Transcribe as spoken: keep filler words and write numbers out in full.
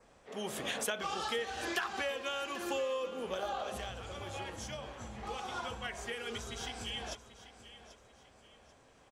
Puff, sabe por quê? Tá pegando fogo! Valeu, rapaziada, tamo junto. Show! Tô aqui com meu parceiro, M C Chiquinho.